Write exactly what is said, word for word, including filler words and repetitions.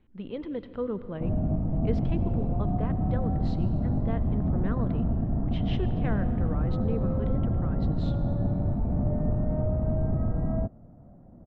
The intimate photoplay is capable of that delicacy and that informality which should characterize neighborhood enterprises.